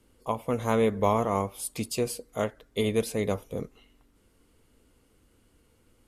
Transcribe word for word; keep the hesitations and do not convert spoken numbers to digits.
often have a bar of stitches at either side of them.